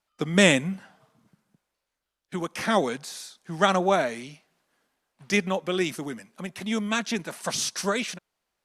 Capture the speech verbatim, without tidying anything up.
the men who were cowards, who ran away, did not believe the women. I mean, can you imagine the frustration?